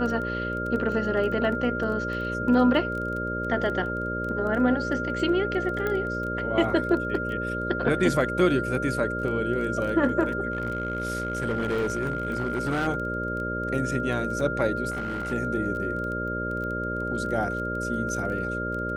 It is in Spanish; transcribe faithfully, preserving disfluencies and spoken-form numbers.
cosa, y el profesor ahí delante de todos, nombre, ta, ta, ta. No, hermano, usted está eximido, que acepta a Dios. Wow, qué, qué, qué satisfactorio, qué satisfactorio, exacto, exacto. Se lo merece. Es, un, es una enseñanza para ellos también que dejen de, de juzgar sin saber.